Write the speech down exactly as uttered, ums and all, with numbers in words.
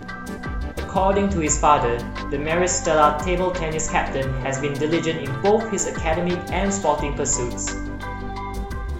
According to his father, the Maris Stella table tennis captain has been diligent in both his academic and sporting pursuits.